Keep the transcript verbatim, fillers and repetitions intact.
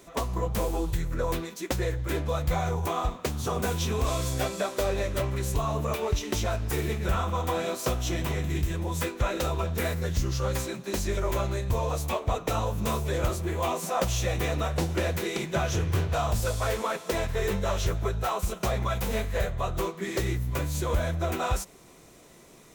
Попробовал дипленый, теперь предлагаю вам. Что началось, когда коллега прислал в рабочий чат телеграмма мое сообщение в виде музыкального трека. Чужой синтезированный голос попадал в ноты, разбивал сообщение на куплеты и даже пытался поймать некое, и даже пытался поймать некое подобие рифмы. Все это нас